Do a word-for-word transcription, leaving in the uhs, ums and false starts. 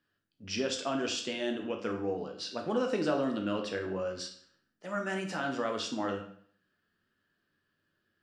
just understand what their role is. Like one of the things I learned in the military was there were many times where I was smart.